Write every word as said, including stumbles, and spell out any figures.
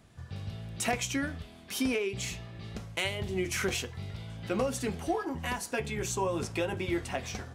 Texture, pH, and nutrition. The most important aspect of your soil is going to be your texture.